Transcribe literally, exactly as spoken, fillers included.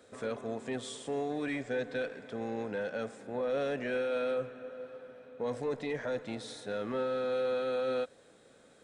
فَنُفِخَ فِي الصُّورِ فَتَأْتُونَ أَفْوَاجًا وَفُتِحَتِ السَّمَاءُ